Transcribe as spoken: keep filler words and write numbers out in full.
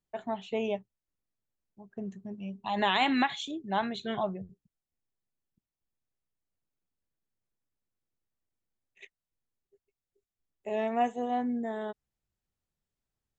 فراخ محشية. ممكن تكون ايه؟ نعام محشي، نعام مش لون ابيض. آه مثلا.